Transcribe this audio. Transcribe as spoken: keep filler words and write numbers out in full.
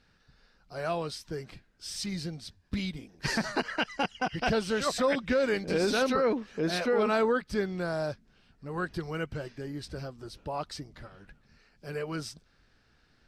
I always think season's beatings because they're sure. so good in December. It's true. It's and true. When I worked in uh, when I worked in Winnipeg, they used to have this boxing card, and it was